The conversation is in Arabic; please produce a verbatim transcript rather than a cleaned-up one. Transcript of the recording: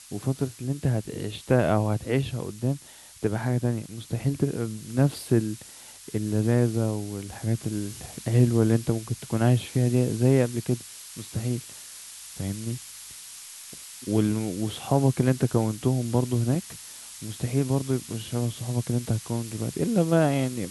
وفترة اللي انت هتعيشها او هتعيشها قدام تبقى حاجة تانية. مستحيل تبقى بنفس ال- اللذاذة والحاجات الحلوة اللي انت ممكن تكون عايش فيها دي زي قبل كده. مستحيل. فاهمني؟ وال- وصحابك اللي انت كونتهم برضو هناك مستحيل برضو يبقوا شبه صحابك اللي انت هتكون دلوقتي، الا بقى يعني